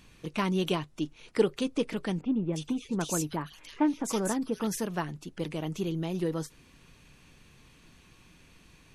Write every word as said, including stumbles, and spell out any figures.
Per cani e gatti, crocchette e croccantini di altissima qualità, senza coloranti e conservanti, per garantire il meglio ai vostri